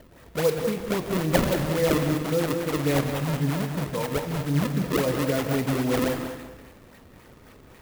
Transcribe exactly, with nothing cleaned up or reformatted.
But what the Pink fourteen does, where you notice that there's user use control, what user use control, as you guys may be aware,